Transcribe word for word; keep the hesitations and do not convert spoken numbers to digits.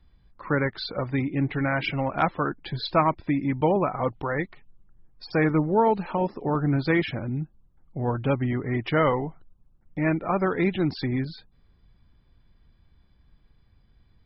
Critics of the international effort to stop the Ebola outbreak say the World Health Organization, or W H O, and other agencies